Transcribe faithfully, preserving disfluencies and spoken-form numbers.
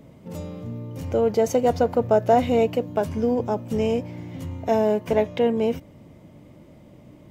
तो जैसा कि आप सबको पता है कि पतलू अपने कैरेक्टर में